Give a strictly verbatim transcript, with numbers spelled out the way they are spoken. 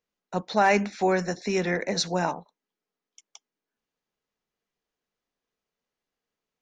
applied for the theatre as well.